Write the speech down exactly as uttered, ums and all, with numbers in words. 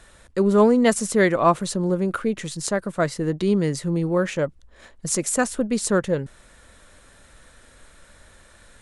It was only necessary to offer some living creatures in sacrifice to the demons whom he worshipped, and success would be certain.